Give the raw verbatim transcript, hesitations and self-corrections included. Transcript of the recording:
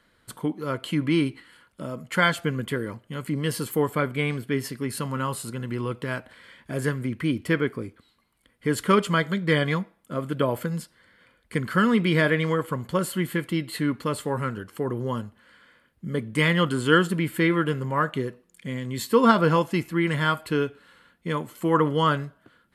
uh, Q B, uh, trash bin material. You know, if he misses four or five games, basically someone else is going to be looked at as M V P, typically. His coach, Mike McDaniel of the Dolphins, can currently be had anywhere from plus three fifty to plus four hundred, four to one. McDaniel deserves to be favored in the market, and you still have a healthy three and a half to, you know, four to one